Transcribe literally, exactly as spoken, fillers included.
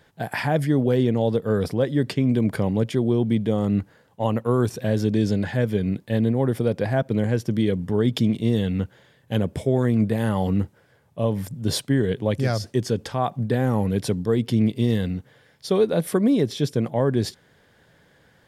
Uh, have your way in all the earth. Let your kingdom come. Let your will be done on earth as it is in heaven. And in order for that to happen, there has to be a breaking in and a pouring down of the Spirit. Like yeah. it's it's a top down. It's a breaking in. So that, for me, it's just an artist.